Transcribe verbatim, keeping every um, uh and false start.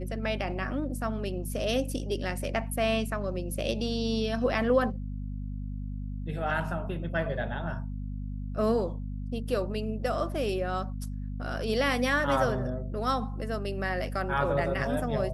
sân bay Đà Nẵng, xong mình sẽ chị định là sẽ đặt xe xong rồi mình sẽ đi Hội An luôn. Đi Hội An xong khi mới quay về Đà Nẵng à? Ừ, thì kiểu mình đỡ phải uh, ý là nhá, bây à, giờ rồi. Đúng không? Bây giờ mình mà lại còn à, ở rồi, Đà rồi, Nẵng rồi, xong rồi